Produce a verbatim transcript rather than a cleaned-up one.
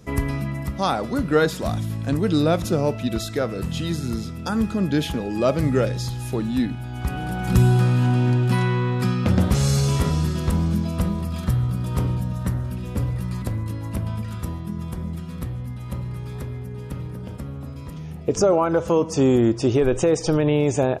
Hi, we're Grace Life, and we'd love to help you discover Jesus' unconditional love and grace for you. It's so wonderful to, to hear the testimonies and